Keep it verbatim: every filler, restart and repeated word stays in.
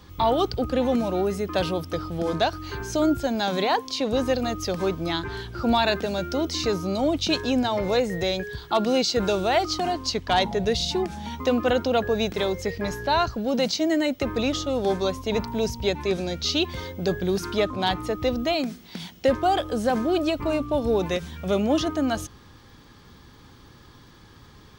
А от у Кривому Розі та Жовтих Водах сонце навряд чи визирне цього дня. Хмаритиме тут ще з ночі і на увесь день, а ближче до вечора чекайте дощу. Температура повітря у цих містах буде чи не найтеплішою в області від плюс п'яти вночі до плюс п'ятнадцяти в день. Тепер за будь-якої погоди ви можете нас